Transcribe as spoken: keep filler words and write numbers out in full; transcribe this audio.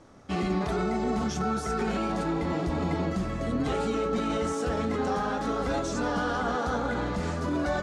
Nech je pieseň táto večná, na